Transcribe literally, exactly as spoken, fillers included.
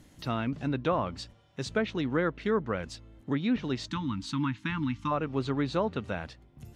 time, and the dogs, especially rare purebreds, were usually stolen, so my family thought it was a result of that.